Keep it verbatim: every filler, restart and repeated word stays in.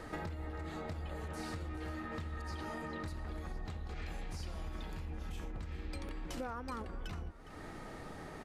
Bro, I'm out.